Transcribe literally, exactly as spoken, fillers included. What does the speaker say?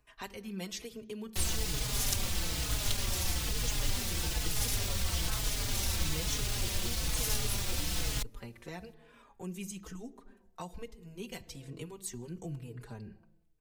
hat er die menschlichen Emotionen. Die Menschen emotional geprägt werden und wie sie klug auch mit negativen Emotionen umgehen können.